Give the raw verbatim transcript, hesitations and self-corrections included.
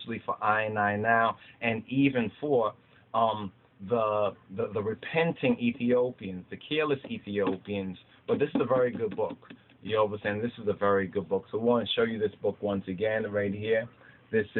for I and I now, and even for um, the, the the repenting Ethiopians, the careless Ethiopians. But this is a very good book. You know what I'm saying? This is a very good book. So I want to show you this book once again right here. This